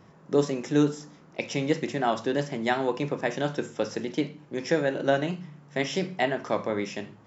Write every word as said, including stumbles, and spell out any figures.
Those include exchanges between our students and young working professionals to facilitate mutual learning, friendship and cooperation.